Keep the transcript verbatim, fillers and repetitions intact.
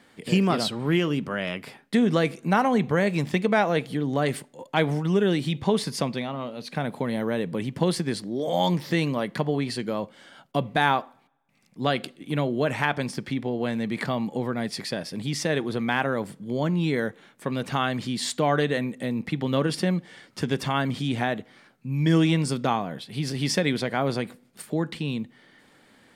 He must you know, really brag. Dude, like, not only bragging, think about, like, your life. I literally, he posted something. I don't know, it's kind of corny, I read it, but he posted this long thing, like, a couple weeks ago about, like, you know, what happens to people when they become overnight success. And he said it was a matter of one year from the time he started and, and people noticed him to the time he had millions of dollars. He's, he said he was like, I was like fourteen